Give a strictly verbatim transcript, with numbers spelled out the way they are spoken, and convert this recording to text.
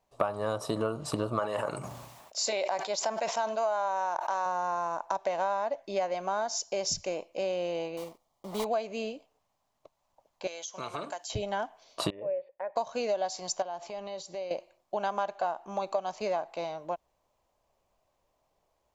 España sí los, sí los manejan. Sí, aquí está empezando a, a, a pegar, y además es que eh, B Y D, que es una uh-huh. marca china, sí. pues ha cogido las instalaciones de una marca muy conocida que, bueno,